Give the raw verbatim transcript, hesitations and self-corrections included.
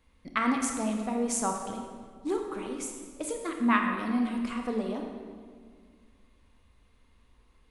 Anne exclaimed very softly, "Look, Grace, isn't that Marion and her cavalier?"